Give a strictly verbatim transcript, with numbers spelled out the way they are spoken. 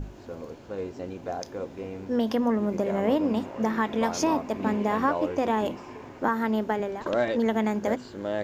So it plays any backup game. මේකේ මුළු මුදලම වෙන්නේ දහඅට ලක්ෂ හැත්තෑ පන්දාහක් විතරයි. වාහනේ බලලා මිල ගණන්